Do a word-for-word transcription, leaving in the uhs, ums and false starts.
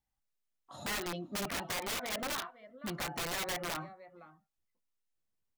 Jolín, me encantaría verla, me encantaría verla.